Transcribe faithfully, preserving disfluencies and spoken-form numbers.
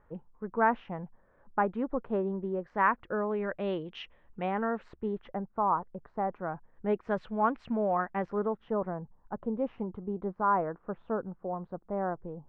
regression by duplicating the exact earlier age, manner of speech and thought, et cetera, makes us once more, as little children, a condition to be desired for certain forms of therapy.